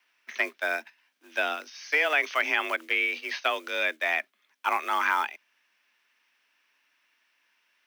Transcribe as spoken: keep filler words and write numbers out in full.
I think the the ceiling for him would be he's so good that I don't know how